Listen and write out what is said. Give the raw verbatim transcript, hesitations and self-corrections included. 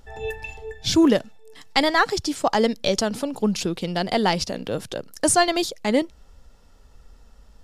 Schule. Eine Nachricht, die vor allem Eltern von Grundschulkindern erleichtern dürfte. Es soll nämlich einen